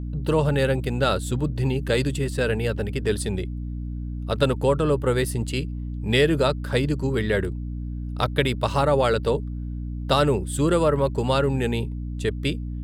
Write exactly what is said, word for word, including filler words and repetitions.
ద్రోహనేరం కింద సుబుద్ధిని ఖైదు చేశారని అతనికి తెలిసింది. అతను కోటలో ప్రవేశించి నేరుగా ఖైదుకు వెళ్ళాడు. అక్కడి పహరావాళ్లతో తాను శూరవర్మ కుమారుణ్ణని చెప్పి.